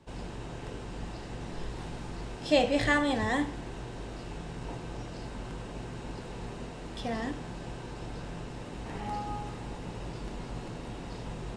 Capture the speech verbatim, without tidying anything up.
โอเคพี่ข้ามเลยนะโอเคนะ